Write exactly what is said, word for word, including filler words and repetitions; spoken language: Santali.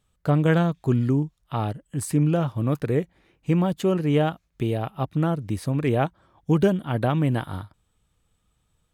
ᱠᱟᱝᱲᱟ, ᱠᱩᱞᱞᱩ ᱟᱨ ᱥᱤᱢᱞᱟᱹ ᱦᱚᱱᱚᱛ ᱨᱮ ᱦᱤᱢᱟᱪᱚᱞ ᱨᱮᱭᱟᱜ ᱯᱮᱭᱟ ᱟᱯᱱᱟᱨ ᱫᱤᱥᱚᱢ ᱨᱮᱭᱟᱜ ᱩᱰᱟᱹᱱ ᱟᱰᱟ ᱢᱮᱱᱟᱜᱼᱟ ᱾